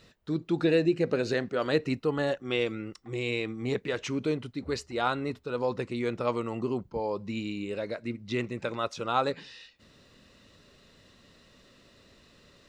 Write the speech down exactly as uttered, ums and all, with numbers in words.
Tu, tu credi che, per esempio, a me Tito me, me, me, mi è piaciuto in tutti questi anni, tutte le volte che io entravo in un gruppo di, raga- di gente internazionale,